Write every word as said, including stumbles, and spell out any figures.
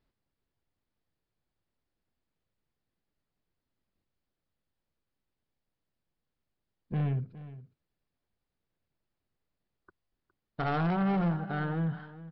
Ừ. À, à.